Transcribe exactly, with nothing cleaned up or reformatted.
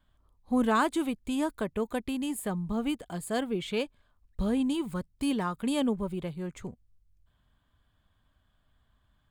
હું રાજવિત્તીય કટોકટીની સંભવિત અસર વિશે ભયની વધતી લાગણી અનુભવી રહ્યો છું.